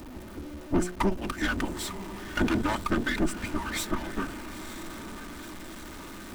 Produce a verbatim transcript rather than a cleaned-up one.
with gold handles and a knocker made of pure silver.